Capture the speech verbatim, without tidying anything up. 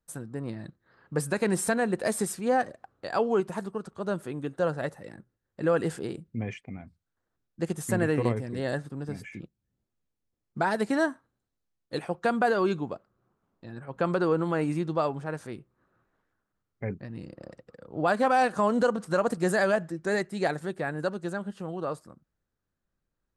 احسن الدنيا يعني. بس ده كان السنه اللي تاسس فيها اول اتحاد لكره القدم في انجلترا ساعتها يعني، اللي هو الاف اي. ماشي تمام. دي كانت السنه انجلترا ديت يعني، اف اللي اي. هي ماشي. ألف وتمنمية وستة وستين. بعد كده الحكام بداوا يجوا بقى، يعني الحكام بداوا ان هم يزيدوا بقى ومش عارف ايه حلو. يعني. وبعد كده بقى قوانين ضربة ضربات الجزاء بجد ابتدت تيجي على فكره، يعني ضربة الجزاء ما كانتش موجوده اصلا.